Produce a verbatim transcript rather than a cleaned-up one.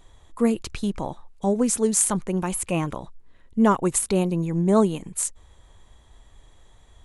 Great people always lose something by scandal, notwithstanding your millions.